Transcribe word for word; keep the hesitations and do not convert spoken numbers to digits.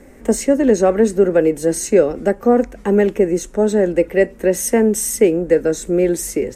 Adaptació de les obres d'urbanització d'acord amb el que disposa el Decret tres-cents cinc de dos mil sis.